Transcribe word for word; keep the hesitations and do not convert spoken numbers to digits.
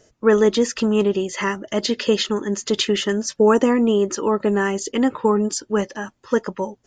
religious communities have educational institutions for their needs organized in accordance with applicable